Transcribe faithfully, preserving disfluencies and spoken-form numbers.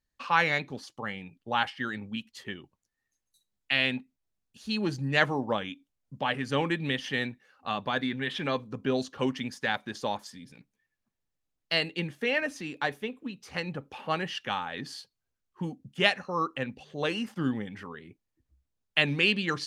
high ankle sprain last year in week two. And he was never right by his own admission, uh, by the admission of the Bills coaching staff this offseason. And in fantasy, I think we tend to punish guys who get hurt and play through injury and maybe are